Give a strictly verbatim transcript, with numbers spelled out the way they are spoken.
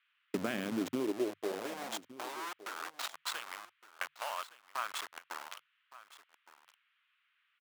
The band is notable for singing and pause time